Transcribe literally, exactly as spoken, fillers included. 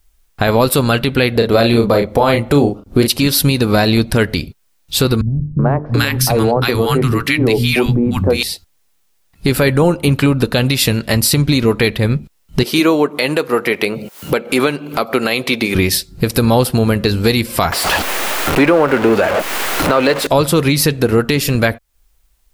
I have also multiplied that value by zero point two, which gives me the value thirty. So the maximum, maximum I want to, I want to rotate the hero would be, would be if I don't include the condition and simply rotate him, the hero would end up rotating, but even up to ninety degrees if the mouse movement is very fast. We don't want to do that. Now let's also reset the rotation back.